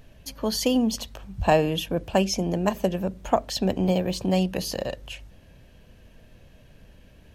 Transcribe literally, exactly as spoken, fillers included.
The article seems to propose replacing the method of approximate nearest neighbour search.